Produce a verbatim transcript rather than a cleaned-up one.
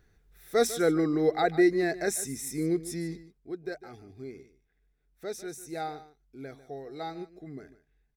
Fesre lolo aɖe nye esi si ŋuti wode ahuhɔe. Fesre sia le xɔ la ŋkume